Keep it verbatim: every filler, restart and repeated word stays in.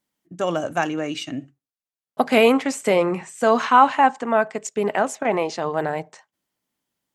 dollar valuation. Okay, interesting. So how have the markets been elsewhere in Asia overnight?